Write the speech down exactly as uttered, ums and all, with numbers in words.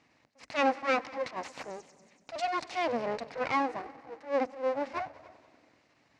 What kind of mark interest, please? Did you not carry him to Port Elva and bring with you with him?